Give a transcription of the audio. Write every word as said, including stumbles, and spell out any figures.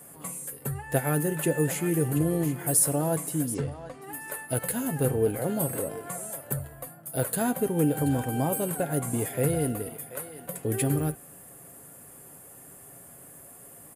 تعال ارجع وشيل هموم حسراتي. أكابر والعمر أكابر والعمر ما ظل بعد بحيل وجمرات